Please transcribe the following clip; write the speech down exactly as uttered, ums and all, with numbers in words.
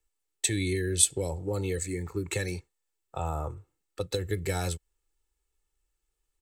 two years. Well, one year if you include Kenny. Um, but they're good guys.